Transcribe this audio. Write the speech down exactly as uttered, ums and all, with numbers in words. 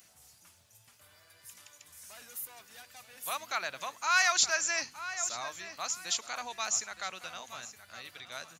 Mas eu só vi a cabeça. Vamos, galera, vamos. Ai, Alt T Z. Salve. Nossa, não deixa o cara roubar assim na caruda, não, mano. Aí, obrigado.